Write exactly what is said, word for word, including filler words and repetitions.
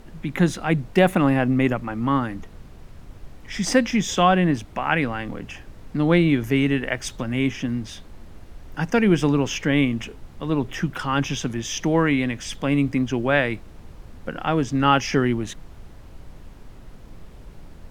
because I definitely hadn't made up my mind. She said she saw it in his body language, in the way he evaded explanations. I thought he was a little strange, a little too conscious of his story and explaining things away, but I was not sure he was